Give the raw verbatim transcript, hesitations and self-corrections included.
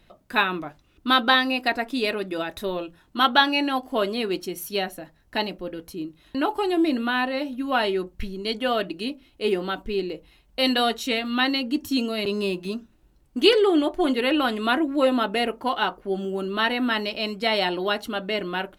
kamba. Mabang'e kata kiero jo atol. Mabang'e ne okonye e weche siasa kane pod otin. Nokonyo min mare yuayo pi ne joodgi e yo mapile. E ndoche mane giting'o e ng'egi. Ngilu nopuonjore lony mar wuoyo maber koa kuom wuon mare mane en jayal wach maber mar